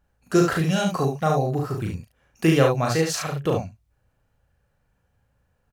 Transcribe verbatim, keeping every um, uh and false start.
गोख्रैनो आंखौ नावआव बोखोफिन। दैयाव मासे शार्क दं।